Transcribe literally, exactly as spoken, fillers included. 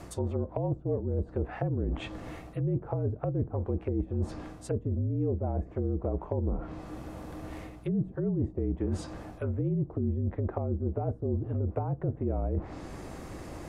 vessels are also at risk of hemorrhage and may cause other complications such as neovascular glaucoma. In its early stages, a vein occlusion can cause the vessels in the back of the eye